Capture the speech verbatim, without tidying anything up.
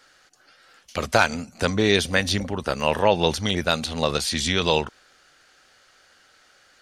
Per tant, també és menys important el rol dels militants en la decisió del